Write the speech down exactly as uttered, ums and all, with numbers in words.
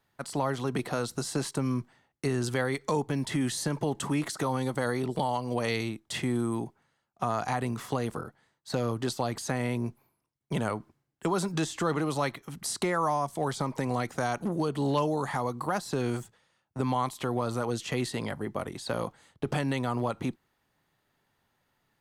That's largely because the system is very open to simple tweaks going a very long way to uh, adding flavor. So just like saying, you know, it wasn't destroy, but it was like scare off or something like that would lower how aggressive the monster was that was chasing everybody. So depending on what people...